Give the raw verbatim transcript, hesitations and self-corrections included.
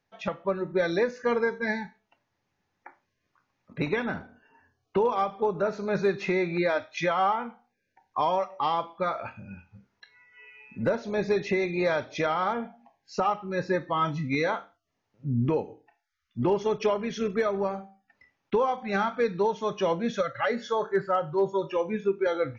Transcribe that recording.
छप्पन रुपया लेस कर देते हैं, ठीक है ना। तो आपको दस में से छह गया चार, और आपका दस में से छह गया चार, सात में से पांच गया दो, दो सौ चौबीस रुपया हुआ। तो आप यहां पे दो सौ चौबीस, अट्ठाईस सौ के साथ दो सौ चौबीस रुपया अगर